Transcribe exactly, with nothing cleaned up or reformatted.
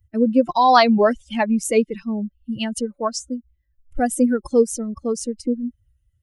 I would give all I'm worth to have you safe at home, he answered hoarsely, pressing her closer and closer to him.